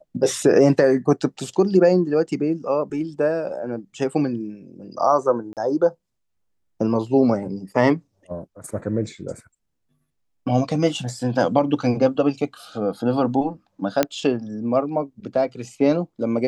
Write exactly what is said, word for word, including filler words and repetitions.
بس انت كنت بتذكر لي باين دلوقتي بيل، اه بيل ده انا شايفه من من اعظم اللعيبه المظلومه، يعني فاهم. اه بس ما كملش للاسف. ما هو ما كملش، بس انت برضو كان جاب دبل كيك في, في ليفربول، ما خدش المرمج بتاع كريستيانو لما